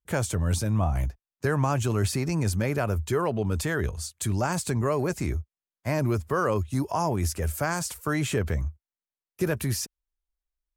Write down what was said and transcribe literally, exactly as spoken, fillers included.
customers in mind. Their modular seating is made out of durable materials to last and grow with you. And with Burrow, you always get fast, free shipping. Get up to